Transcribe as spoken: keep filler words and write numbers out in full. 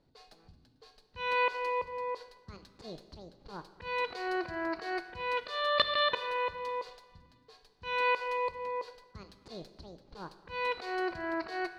One, two, three, four. One, two, three, four.